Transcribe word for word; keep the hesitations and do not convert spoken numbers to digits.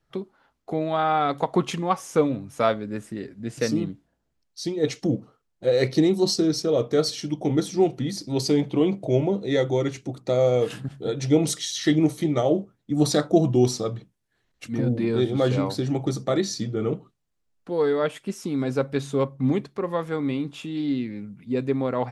com a, com a continuação, sabe, desse, desse Sim, anime. sim, é tipo, é, é que nem você, sei lá, ter assistido o começo de One Piece, você entrou em coma e agora, tipo, que tá, é, digamos que chegue no final e você acordou, sabe? Meu Tipo, eu Deus do imagino que céu. seja uma coisa parecida, não? Pô, eu acho que sim, mas a pessoa muito provavelmente ia demorar o